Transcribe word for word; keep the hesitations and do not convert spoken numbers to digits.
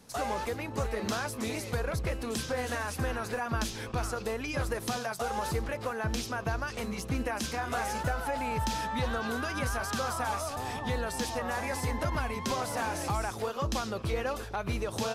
Como que me importen más mis perros que tus penas. Menos dramas, paso de líos de faldas. Duermo siempre con la misma dama en distintas camas. Y tan feliz, viendo mundo y esas cosas. Y en los escenarios siento mariposas. Ahora juego cuando quiero a videojuegos.